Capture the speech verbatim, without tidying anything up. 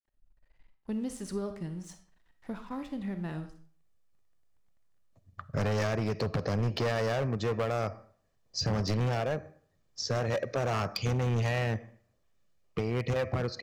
When Missus Wilkins, her heart in her mouth, अरे यार ये तो पता नहीं क्या यार, मुझे बड़ा समझ नहीं आ रहा। सर है पर आंखें नहीं है, पेट है पर उसके